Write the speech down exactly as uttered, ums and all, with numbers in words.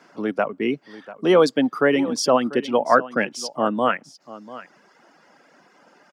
I believe that would be, Leo has been creating and selling digital art prints online.